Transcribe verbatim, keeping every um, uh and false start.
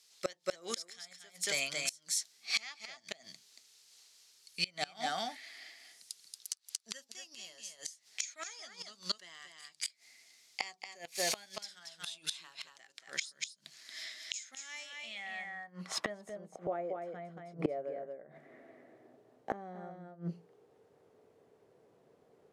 But, but those, those kinds, kinds of things, things happen. You know? You know? The thing, the thing is, is, try, try and look, look back at, at the, the fun, fun times you had with that person. person. Try and spend, spend some quiet, quiet time, time together. together. Um...